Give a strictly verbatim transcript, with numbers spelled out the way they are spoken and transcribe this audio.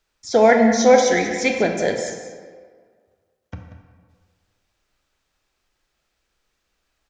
Sword and sorcery sequences.